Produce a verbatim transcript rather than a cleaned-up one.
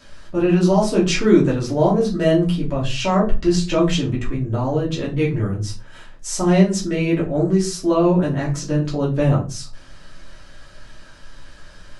But it is also true that as long as men keep a sharp disjunction between knowledge and ignorance, science made only slow and accidental advance.